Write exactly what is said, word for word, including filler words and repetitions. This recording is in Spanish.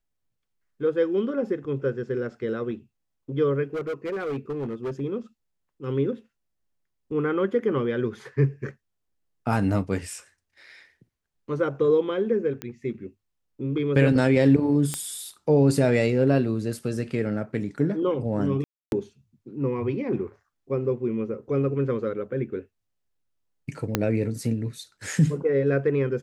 Lo segundo, las circunstancias en las que la vi. Yo recuerdo que la vi con unos vecinos, amigos, una noche que no había luz. Ah, no, pues. O sea, todo mal desde el principio. Vimos Pero la no había luz o se había ido la luz después de que vieron la película No, o no había antes. luz, no había luz cuando fuimos a- cuando comenzamos a ver la película, ¿Y cómo la vieron sin luz? porque la tenían